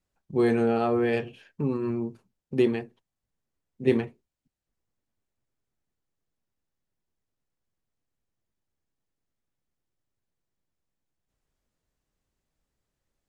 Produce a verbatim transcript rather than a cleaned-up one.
Bueno, a ver, mm, dime, dime.